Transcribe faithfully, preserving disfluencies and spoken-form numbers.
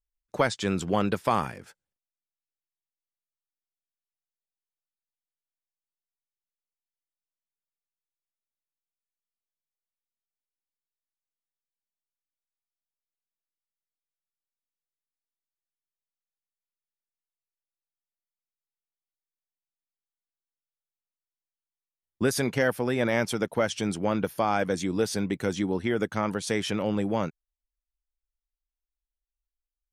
Questions one to five. Listen carefully and answer the questions one to five as you listen because you will hear the conversation only once.